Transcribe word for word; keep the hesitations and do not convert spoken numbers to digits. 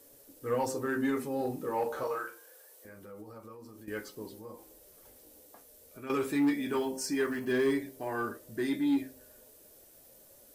They're also very beautiful. They're all colored, and uh, we'll have those at the expo as well. Another thing that you don't see every day are baby